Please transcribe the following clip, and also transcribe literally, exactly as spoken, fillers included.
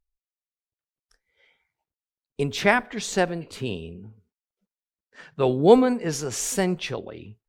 In chapter seventeen, the woman is essentially